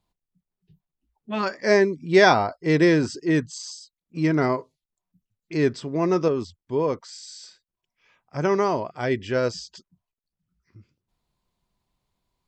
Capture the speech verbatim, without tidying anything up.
Well, and yeah, it is. It's, you know, it's one of those books. I don't know. I just